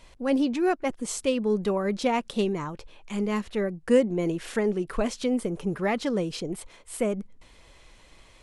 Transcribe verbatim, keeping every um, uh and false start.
When he drew up at the stable door, Jack came out, and after a good many friendly questions and congratulations, said,